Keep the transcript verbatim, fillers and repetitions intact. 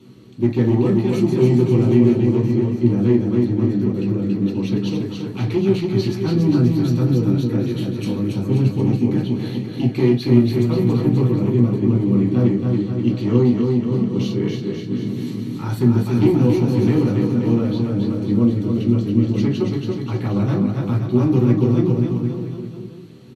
de que al igual que ha sucedido con la ley del divorcio y la ley del matrimonio entre personas del mismo sexo, aquellos que se están manifestando en las calles, las organizaciones políticas, y que se manifestaron, por ejemplo, con la ley de matrimonio igualitario, y que hoy, hoy, hoy pues, eh, hacen padrinos o celebran bodas de matrimonio entre personas del mismo sexo, acabarán actuando recordando